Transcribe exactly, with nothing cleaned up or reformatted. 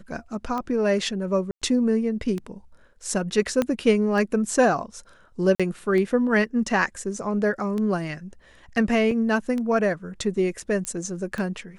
a population of over two million people, subjects of the king like themselves, living free from rent and taxes on their own land, and paying nothing whatever to the expenses of the country.